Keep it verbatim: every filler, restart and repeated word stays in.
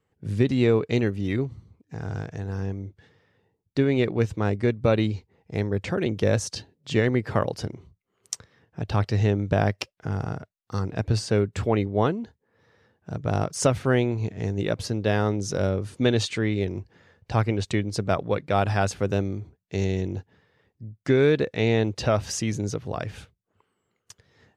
video interview, uh, and I'm doing it with my good buddy and returning guest, Jeremy Carlton. I talked to him back uh, on episode twenty-one about suffering and the ups and downs of ministry, and talking to students about what God has for them in good and tough seasons of life.